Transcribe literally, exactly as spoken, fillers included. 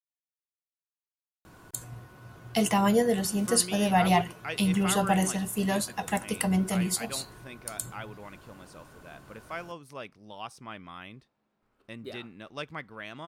El tamaño de los dientes puede variar, e incluso parecer filos a prácticamente lisos.